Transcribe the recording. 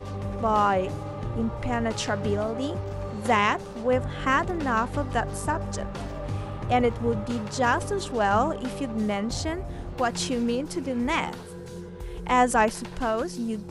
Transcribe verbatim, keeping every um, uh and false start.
by impenetrability that we've had enough of that subject. And it would be just as well if you'd mention what you mean to do next, as I suppose you